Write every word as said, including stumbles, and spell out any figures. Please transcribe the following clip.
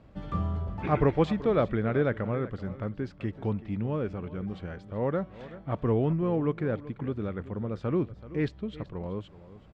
A propósito, la plenaria de la Cámara de Representantes, que continúa desarrollándose a esta hora, aprobó un nuevo bloque de artículos de la reforma a la salud. Estos, aprobados